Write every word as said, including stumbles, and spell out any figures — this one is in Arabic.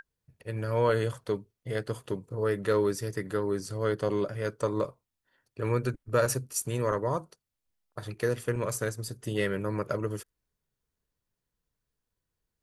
ان هو يخطب هي تخطب، هو يتجوز هي تتجوز، هو يطلق هي تطلق، لمدة بقى ست سنين ورا بعض. عشان كده الفيلم اصلا اسمه ست ايام، ان هم اتقابلوا في